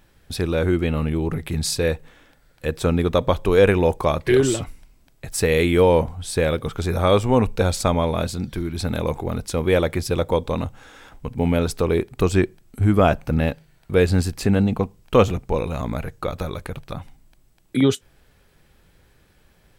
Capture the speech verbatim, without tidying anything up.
silleen hyvin on juurikin se, että se on, niin kuin tapahtuu eri lokaatiossa. Kyllä. Että se ei ole siellä, koska siitähän olisi voinut tehdä samanlaisen tyylisen elokuvan, että se on vieläkin siellä kotona. Mutta mun mielestä oli tosi hyvä, että ne vei sen sitten sinne niin kuin toiselle puolelle Amerikkaa tällä kertaa. Just